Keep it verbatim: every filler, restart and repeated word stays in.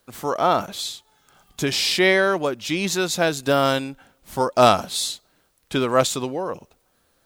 for us to share what Jesus has done for us to the rest of the world.